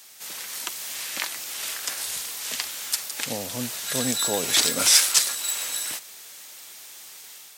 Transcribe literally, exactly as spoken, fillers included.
もう本当にこうしています。